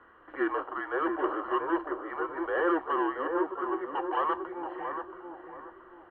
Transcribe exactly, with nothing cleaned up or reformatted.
Que los primeros pues son los que tienen dinero, pero yo no tengo ni papá la pinche.